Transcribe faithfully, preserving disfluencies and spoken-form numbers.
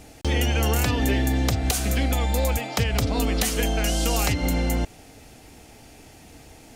In and around it. You can do no more than share the palm. It's left hand side.